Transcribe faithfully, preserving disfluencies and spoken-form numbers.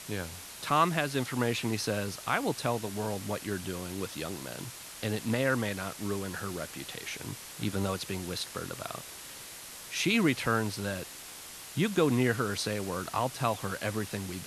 Yeah. Tom has information. He says, I will tell the world what you're doing with young men, and it may or may not ruin her reputation, even though it's being whispered about. She returns that, you go near her or say a word, I'll tell her everything we've